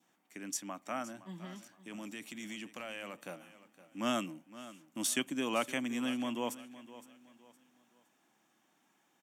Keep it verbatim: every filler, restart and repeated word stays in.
querendo se matar, né? Uhum. Eu mandei aquele vídeo pra ela, cara. Mano, não sei o que deu lá que a menina me mandou...